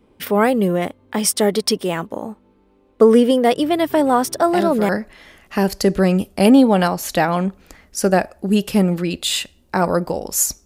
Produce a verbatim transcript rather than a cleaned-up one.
Before I knew it, I started to gamble, believing that even if I lost a little, never have to bring anyone else down so that we can reach our goals.